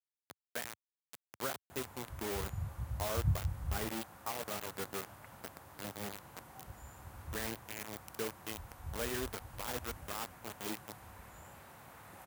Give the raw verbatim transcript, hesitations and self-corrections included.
breathtaking shores carved by the mighty Colorado River, Union, Grand Canyon, showcasing layers of vibrant rock formations